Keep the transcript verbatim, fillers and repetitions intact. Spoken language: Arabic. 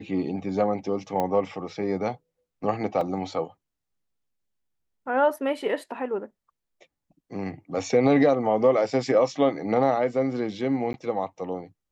انت زي ما انت قلت موضوع الفروسية ده نروح نتعلمه سوا. خلاص ماشي قشطة، حلو ده. مم. بس نرجع للموضوع الأساسي أصلا، إن أنا عايز أنزل الجيم وأنت اللي معطلاني.